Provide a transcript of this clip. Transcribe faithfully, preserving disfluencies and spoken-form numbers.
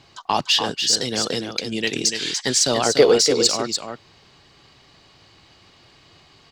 options, options you know, in, you know, communities. in communities. And so and our so Gateway cities are